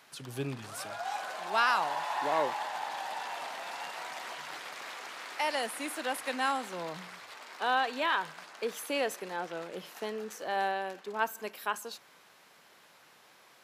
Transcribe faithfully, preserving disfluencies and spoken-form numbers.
zu gewinnen dieses Jahr. Wow. Wow. Alice, siehst du das genauso? Uh, ja, ich sehe das genauso. Ich finde, uh, du hast eine krasse